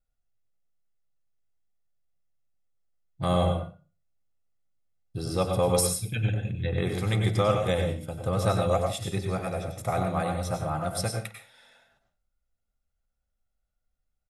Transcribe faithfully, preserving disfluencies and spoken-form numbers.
اه بالظبط. هو بس الفكرة ان إن الالكترونيك جيتار غالي، فانت مثلا لو رحت اشتريت واحد عشان تتعلم عليه مثلا مع نفسك.